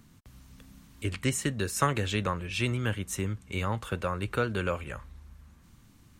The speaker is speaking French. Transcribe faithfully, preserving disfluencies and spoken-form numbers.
Il décide de s'engager dans le génie maritime et entre dans l'École de Lorient.